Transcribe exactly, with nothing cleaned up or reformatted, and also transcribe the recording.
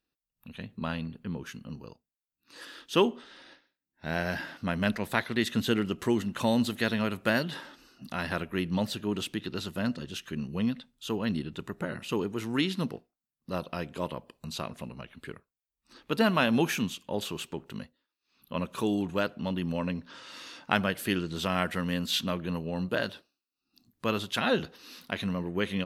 Okay, mind, emotion, and will. So, uh, my mental faculties considered the pros and cons of getting out of bed. I had agreed months ago to speak at this event. I just couldn't wing it, so I needed to prepare. So it was reasonable that I got up and sat in front of my computer. But then my emotions also spoke to me. On a cold, wet Monday morning, I might feel the desire to remain snug in a warm bed. But as a child, I can remember waking